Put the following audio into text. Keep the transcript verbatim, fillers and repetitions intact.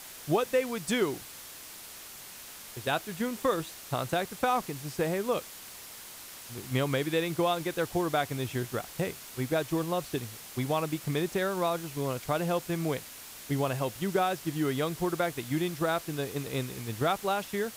what they would do is after June first, contact the Falcons and say, hey, look, you know, maybe they didn't go out and get their quarterback in this year's draft. Hey, we've got Jordan Love sitting here. We want to be committed to Aaron Rodgers. We want to try to help him win. We want to help you guys, give you a young quarterback that you didn't draft in the in, in, in the draft last year.